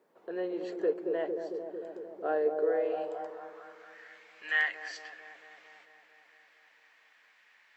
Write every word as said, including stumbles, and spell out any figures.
And then you just click next. I agree. Next.